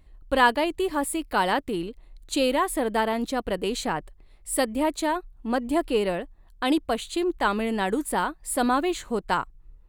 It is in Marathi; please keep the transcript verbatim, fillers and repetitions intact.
प्रागैतिहासिक काळातील चेरा सरदारांच्या प्रदेशात सध्याच्या मध्य केरळ आणि पश्चिम तामिळनाडूचा समावेश होता.